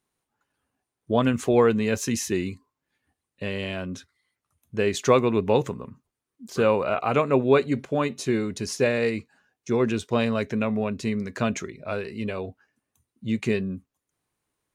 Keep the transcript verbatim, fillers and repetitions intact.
one and four in the S E C, and they struggled with both of them. So uh, I don't know what you point to to say Georgia's playing like the number one team in the country. Uh, you know, you can